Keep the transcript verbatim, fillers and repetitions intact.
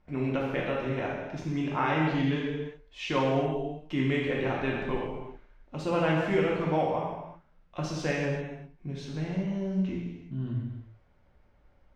nogen, der fatter det her. Det er sådan min egen lille, sjove gimmick, at jeg har den på. Og så var der en fyr, der kom over, og så sagde han, Miss Vandy. Mm.